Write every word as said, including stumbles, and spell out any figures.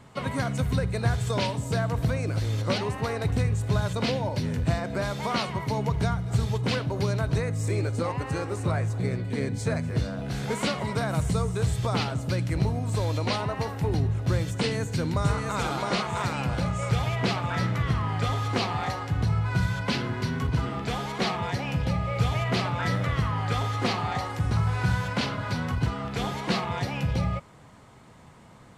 The catch a flick and that's all. Serafina heard was playing a King's Plaza Mall. Had bad vibes before I got to a grip, but when I did, seen her talking to this light-skinned kid. Check it. It's something that I so despise. Faking moves on the mind of a fool brings tears to my eyes.